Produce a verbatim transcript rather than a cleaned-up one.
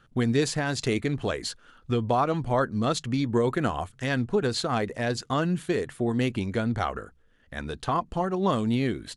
When this has taken place, the bottom part must be broken off and put aside as unfit for making gunpowder, and the top part alone used.